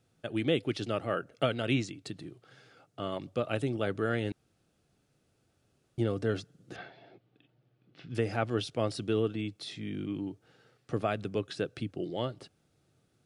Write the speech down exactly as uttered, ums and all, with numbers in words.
that we make, which is not hard, uh, not easy to do. Um, but I think librarians, you know, there's they have a responsibility to provide the books that people want.